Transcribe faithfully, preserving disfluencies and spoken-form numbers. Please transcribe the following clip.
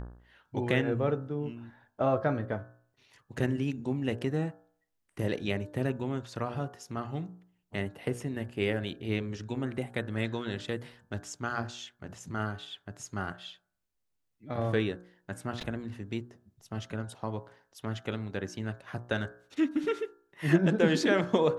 وكان وبرضو مم. اه كمل كمل. وكان ليه جملة كده، تل... يعني تلات جمل بصراحة تسمعهم، يعني تحس انك يعني هي مش جمل ضحك قد ما هي جمل ارشاد: ما تسمعش ما تسمعش ما تسمعش. اه. حرفيا ما تسمعش كلام اللي في البيت، ما تسمعش كلام صحابك، ما تسمعش كلام مدرسينك، حتى انا. انت مش فاهم هو